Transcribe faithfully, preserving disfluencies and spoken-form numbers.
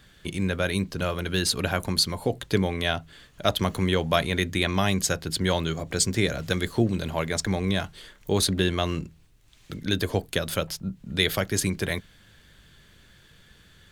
innebär inte nödvändigtvis, och det här kommer som en chock till många, att man kommer jobba enligt det mindsetet som jag nu har presenterat. Den visionen har ganska många, och så blir man lite chockad för att det är faktiskt inte den.